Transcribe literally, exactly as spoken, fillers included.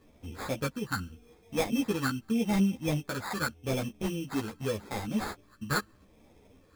Sabda Tuhan, yakni firman Tuhan yang tersurat dalam Injil Yohanes bab